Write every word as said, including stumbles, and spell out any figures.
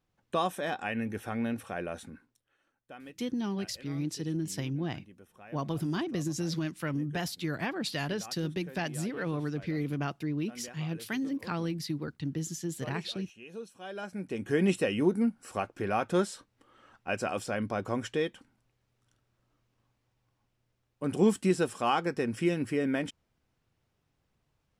Didn't all experience it in the same way. While both of my businesses went from best year ever status to a big fat zero over the period of about three weeks, I had friends and colleagues who worked in businesses that actually... Jesus freilassen, den König der Juden? fragt Pilatus, als er auf seinem Balkon steht. Und ruft diese Frage den vielen, vielen Menschen